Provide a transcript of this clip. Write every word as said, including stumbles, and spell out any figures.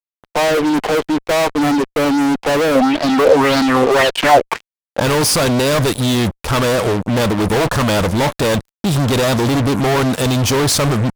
players and coaching staff and understanding each other and, and what we're in the right track. And also now that you come out, or now that we've all come out of lockdown, you can get out a little bit more and, and enjoy some of